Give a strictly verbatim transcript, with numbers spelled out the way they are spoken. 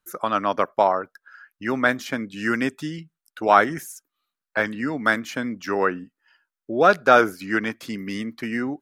on another part. You mentioned unity twice, and you mentioned joy. What does unity mean to you,